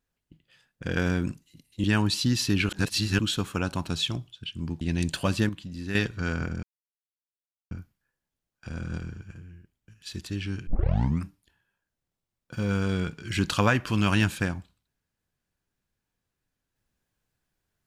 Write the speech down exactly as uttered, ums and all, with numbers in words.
Euh, il vient aussi, c'est je résiste tout sauf à la tentation. Ça, j'aime beaucoup. Il y en a une troisième qui disait, euh, euh, c'était je, euh, je travaille pour ne rien faire.